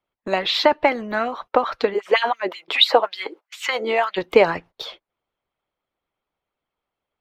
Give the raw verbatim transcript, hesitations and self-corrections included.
La chapelle nord porte les armes des du Sorbier, seigneurs de Tayrac.